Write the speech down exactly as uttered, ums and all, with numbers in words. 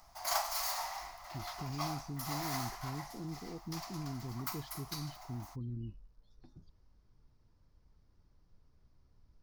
Die Steine sind in einem Kreis angeordnet und in der Mitte steht ein Sprungbrunnen.